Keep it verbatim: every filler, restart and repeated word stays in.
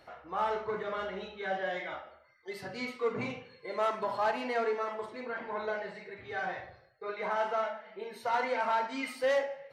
माल को जमा नहीं किया जाएगा। इस हदीस को भी इमाम बुखारी ने और इमाम मुस्लिम रहमतुल्लाह ने जिक्र किया है। तो लिहाजा इन सारी अहादीस से